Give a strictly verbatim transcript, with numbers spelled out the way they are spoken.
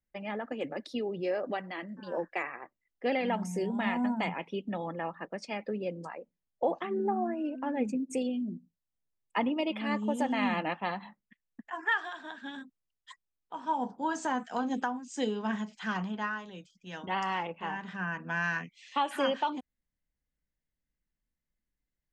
อย่างเงี้ยแล้วก็เห็นว่าคิวเยอะวันนั้นมีโอกาสก็เลยอ๋ลองซื้อมาอตั้งแต่อาทิตย์โน้นแล้วค่ะก็แช่ตู้เย็นไว้โอ้ออืร่อยอร่อยจมริงๆอันนี้ไม่ได้อุ้ค่าโฆษณาย นะคะ โอ้โหพูดซะอ้นจะต้องซื้อมาทานให้ได้เลยทีเดียวได้น่าค่ะทานมากถ้าค่ะซื้อต้อง